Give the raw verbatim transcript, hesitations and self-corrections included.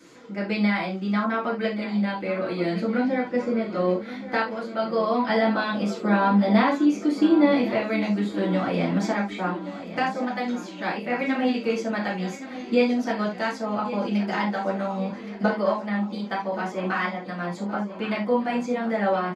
gabi na, and hindi na ako nakapag-vlog kanina, pero ayan, sobrang sarap kasi nito. Tapos, bagoong alamang is from Nanasi's Kusina, if ever na gusto nyo, ayan, masarap siya. Kaso, matamis siya. If ever na mahilig kayo sa matamis, yan yung sagot. Kaso, ako, inag-add ako nung bagoong ng tita ko kasi maalat naman. So, pag pinag-combine silang dalawa,